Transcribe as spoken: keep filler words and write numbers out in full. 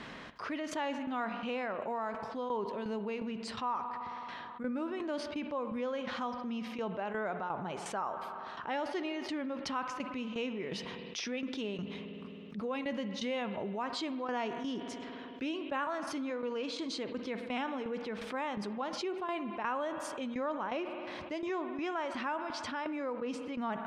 criticizing our hair or our clothes or the way we talk. Removing those people really helped me feel better about myself. I also needed to remove toxic behaviors, drinking, going to the gym, watching what I eat. Being balanced in your relationship with your family, with your friends. Once you find balance in your life, then you'll realize how much time you're wasting on